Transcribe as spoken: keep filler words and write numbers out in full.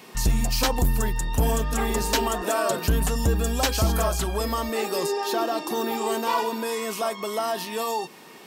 See you trouble free, pouring threes with my dog. Dreams of living luxury, shout out with my amigos. Shout out Clooney, run out with millions like Bellagio.